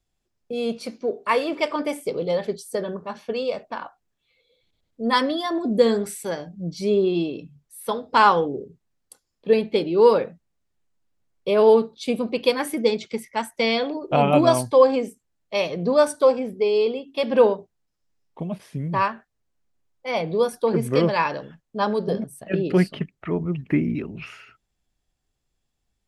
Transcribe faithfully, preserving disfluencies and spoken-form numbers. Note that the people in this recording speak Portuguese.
E, tipo, aí o que aconteceu? Ele era feito de cerâmica fria e tal. Na minha mudança de São Paulo para o interior, eu tive um pequeno acidente com esse castelo e Ah, duas não. torres, é, duas torres dele quebrou, Como assim? tá? É, duas torres Quebrou? quebraram na Como mudança, que a torre isso. quebrou, meu Deus?